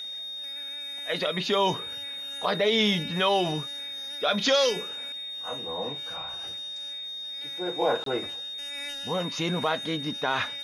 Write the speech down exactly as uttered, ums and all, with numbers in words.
Hey, so bicho! Acorda aí de novo! Já bicho! Ah não, cara. Que foi agora, Cleiton? Mano, você não vai acreditar.